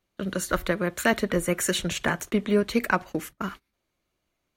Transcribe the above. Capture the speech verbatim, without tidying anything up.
und ist auf der Webseite der Sächsischen Staatsbibliothek abrufbar.